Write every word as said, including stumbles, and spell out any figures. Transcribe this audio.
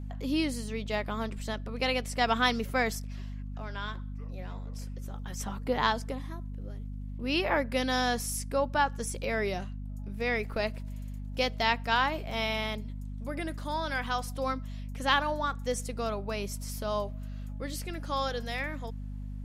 He uses reject one hundred percent, but we gotta get this guy behind me first. Or not. You know, it's, it's, all, it's all good. I was gonna help you, buddy. We are gonna scope out this area very quick. Get that guy, and we're gonna call in our Hellstorm, because I don't want this to go to waste. So we're just gonna call it in there.